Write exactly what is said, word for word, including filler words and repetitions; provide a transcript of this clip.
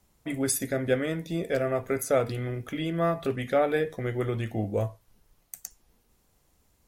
Di questi cambiamenti erano apprezzati in un clima tropicale come quello di Cuba.